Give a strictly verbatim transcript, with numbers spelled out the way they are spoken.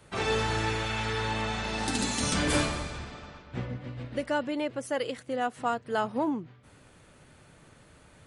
د کابینې په سر اختلافات لا هم